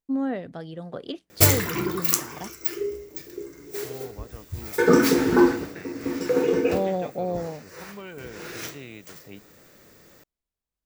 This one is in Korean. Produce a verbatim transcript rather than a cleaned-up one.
선물 막 이런 거 일절 못 드리는 거 알아? 어 맞아. 그 그 어 메신저가 어. 그 선물 금지도 돼 있